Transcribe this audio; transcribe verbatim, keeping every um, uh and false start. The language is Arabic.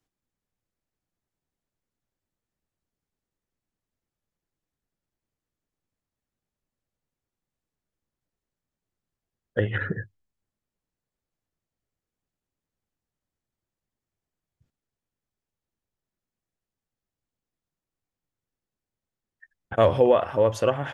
ايوه. هو هو هو بصراحة